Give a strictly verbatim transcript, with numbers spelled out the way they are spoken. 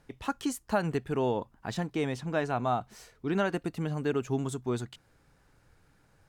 파키스탄 대표로 아시안게임에 참가해서 아마 우리나라 대표팀을 상대로 좋은 모습 보여서